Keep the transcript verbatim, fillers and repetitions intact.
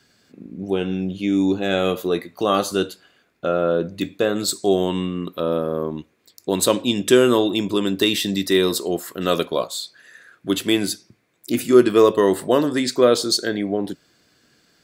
when you have like a class that uh, depends on um, on some internal implementation details of another class, which means if you're a developer of one of these classes and you want to